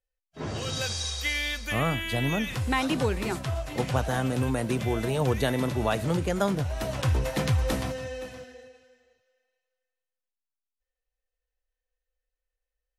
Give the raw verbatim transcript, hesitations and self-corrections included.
हाँ जानीमन मैंडी बोल रही हूँ। वो पता है मैनू मैंडी बोल रही हूँ। और जानीमन को वाइफ नूं भी कहंदा हुंदा।